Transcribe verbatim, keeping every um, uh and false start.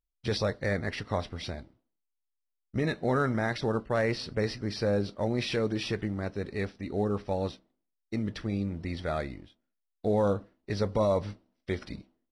just like an extra cost percent. Minute order and max order price basically says only show this shipping method if the order falls in between these values or is above fifty.